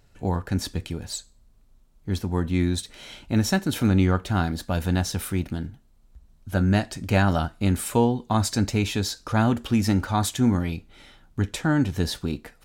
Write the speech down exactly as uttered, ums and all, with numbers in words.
or conspicuous. Here's the word used in a sentence from the New York Times by Vanessa Friedman. The Met Gala, in full, ostentatious, crowd-pleasing costumery, returned this week